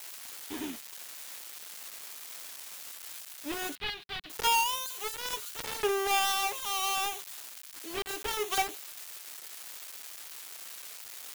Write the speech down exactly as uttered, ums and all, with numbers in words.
You can just